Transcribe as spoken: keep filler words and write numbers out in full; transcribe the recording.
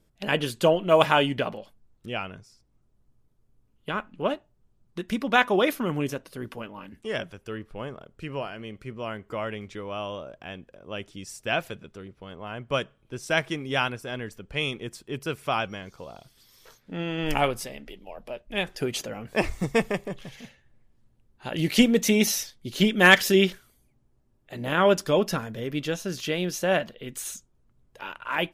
And I just don't know how you double. Giannis. Yeah, what? Did people back away from him when he's at the three-point line? Yeah, the three-point line. People, I mean, people aren't guarding Joel and like he's Steph at the three-point line. But the second Giannis enters the paint, it's it's a five-man collapse. Mm, I would say Embiid more, but eh, to each their own. uh, you keep Matisse, you keep Maxey, and now it's go time, baby. Just as James said, it's I